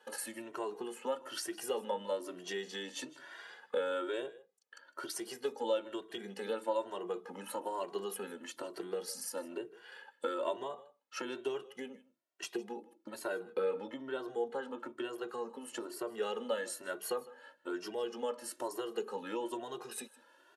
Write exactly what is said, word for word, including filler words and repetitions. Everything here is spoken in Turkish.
Ertesi günün kalkulusu var. kırk sekiz almam lazım C C için. Ee, ve kırk sekiz de kolay bir not değil. İntegral falan var. Bak bugün sabah Arda da söylemişti. Hatırlarsın sen de. Ee, ama şöyle dört gün işte bu mesela e, bugün biraz montaj bakıp biraz da kalkulus çalışsam, yarın da aynısını yapsam, e, cuma, cumartesi, pazarı da kalıyor. O zamana kırk sekiz